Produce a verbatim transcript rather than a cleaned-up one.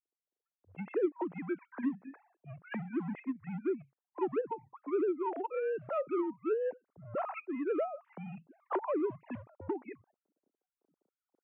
Dzisiaj wchodzimy w kryzys i przyjdziemy się bliżej kobietom, które są na drodze naszej relacji z kochającym Bogiem.